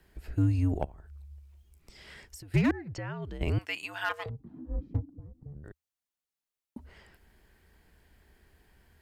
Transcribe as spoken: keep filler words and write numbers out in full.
of who you are. So if you're doubting that you haven't